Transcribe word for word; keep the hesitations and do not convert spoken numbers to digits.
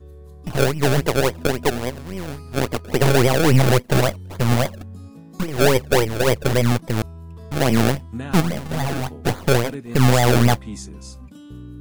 Now, cut it into pieces.